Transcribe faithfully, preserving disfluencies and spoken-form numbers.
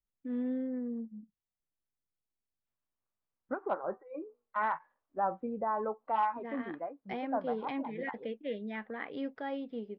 Ừm, rất là nổi tiếng. À, là Vida Loca hay cái gì Dạ, đấy, một cái em tên bài thì hát em là thấy như là vậy. cái thể nhạc loại u ca thì